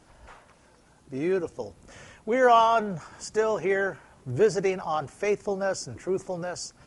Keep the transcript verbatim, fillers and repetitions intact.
Beautiful. We're on still here visiting on faithfulness and truthfulness.